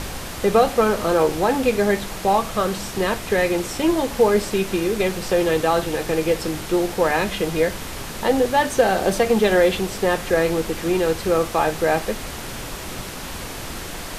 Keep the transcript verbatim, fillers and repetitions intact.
They both run on a one gigahertz Qualcomm Snapdragon single-core C P U. Again, for seventy-nine dollars, you're not going to get some dual-core action here. And that's a, a second-generation Snapdragon with Adreno two oh five graphic.